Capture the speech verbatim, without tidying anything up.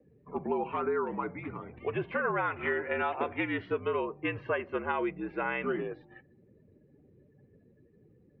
I'll blow a hot air on my behind. Well, just turn around here, and I'll, I'll give you some little insights on how we designed Great. this.